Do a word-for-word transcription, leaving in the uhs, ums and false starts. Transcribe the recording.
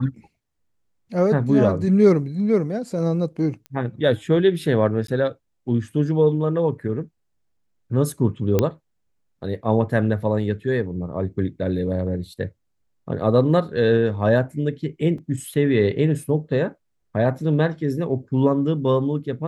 Evet Ha, buyur ya, abi. dinliyorum dinliyorum ya, sen anlat buyur. Ha, ya şöyle bir şey var mesela uyuşturucu bağımlılarına bakıyorum. Nasıl kurtuluyorlar? Hani Amatem'de falan yatıyor ya bunlar alkoliklerle beraber işte. Hani adamlar e, hayatındaki en üst seviyeye, en üst noktaya, hayatının merkezine o kullandığı bağımlılık yapan